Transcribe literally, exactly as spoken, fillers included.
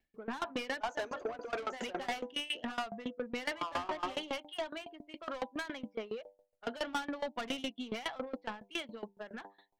हाँ मेरा भी तरीका है कि हाँ बिल्कुल मेरा भी तरीका यही है कि हमें किसी को रोकना नहीं चाहिए। अगर मान लो वो पढ़ी लिखी है और वो चाहती है जॉब करना